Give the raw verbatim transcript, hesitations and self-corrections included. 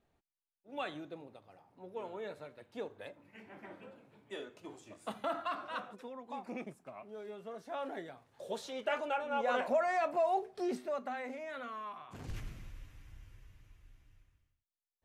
うまい言うてもうたからもうこれオンエアされたら来よるで。いやいや来てほしいです。登録行くんですか。いやいやそれはしゃあないやん。腰痛くなるなこれ。いやこれやっぱ大きい人は大変やな。